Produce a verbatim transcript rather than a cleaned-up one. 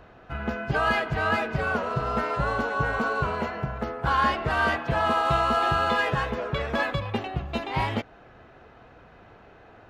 Joy, joy, joy. I've got joy like a river. And